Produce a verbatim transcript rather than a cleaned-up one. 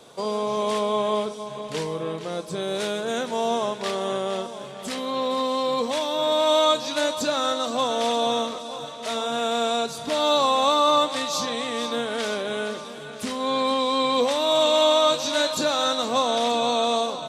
حرمت امامت تو حجر تنها از پا میشینه، تو حجر تنها